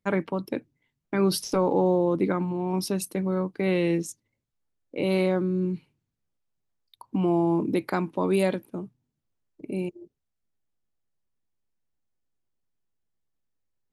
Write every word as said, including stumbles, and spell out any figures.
Harry Potter. Me gustó, o digamos, este juego que es em, como de campo abierto. Eh,